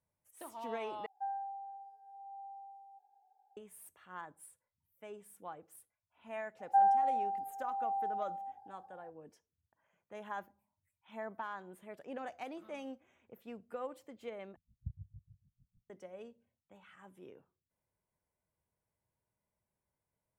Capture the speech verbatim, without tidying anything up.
straighteners, face pads, face wipes, hair clips. I'm telling you, you can stock up for the month. Not that I would. They have hair bands, hair, you know, like anything. If you go to the gym the day, they have you.